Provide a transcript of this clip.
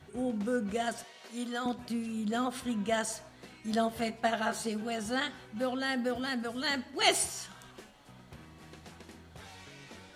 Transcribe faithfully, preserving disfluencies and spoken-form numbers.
Au begasse, il en tue, il en frigasse, il en fait part à ses voisins. Berlin, Berlin, Berlin, ouest.